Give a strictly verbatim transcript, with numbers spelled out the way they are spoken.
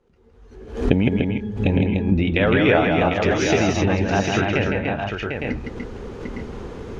In, in, in the area after cities named after him.